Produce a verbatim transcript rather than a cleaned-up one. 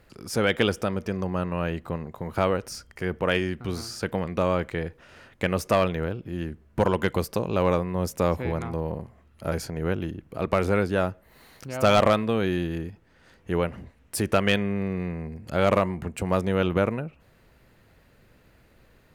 se ve que le está metiendo mano ahí con, con Havertz, que por ahí pues uh-huh. se comentaba que, que no estaba al nivel y por lo que costó, la verdad no estaba sí, jugando no. a ese nivel y al parecer ya, ya está va. agarrando y, y bueno, sí también agarra mucho más nivel Werner.